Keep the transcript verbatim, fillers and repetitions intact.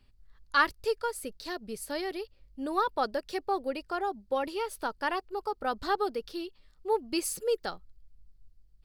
ଆର୍ଥିକ ଶିକ୍ଷା ବିଷୟରେ ନୂଆ ପଦକ୍ଷେପଗୁଡ଼ିକର ବଢ଼ିଆ ସକାରାତ୍ମକ ପ୍ରଭାବ ଦେଖି ମୁଁ ବିସ୍ମିତ।